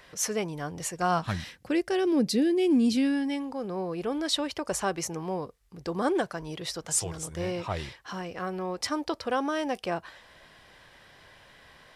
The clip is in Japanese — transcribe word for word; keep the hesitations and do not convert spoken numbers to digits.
すでになんですが、はい、これからもうじゅうねんにじゅうねんごのいろんな消費とかサービスのもうど真ん中にいる人たちなの で, で、ねはいはい、あのちゃんと捉まえなきゃ